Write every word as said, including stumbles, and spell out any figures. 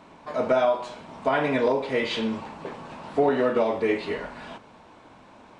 about finding a location for your dog daycare.